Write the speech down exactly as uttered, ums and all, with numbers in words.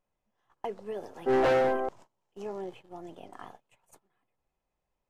I really like you. You're one of the people on the game that I like trust one hundred.